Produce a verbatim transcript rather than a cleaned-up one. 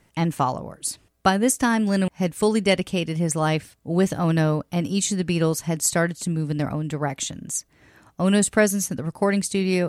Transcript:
and followers. By this time, Lennon had fully dedicated his life with Ono, and each of the Beatles had started to move in their own directions. Ono's presence at the recording studio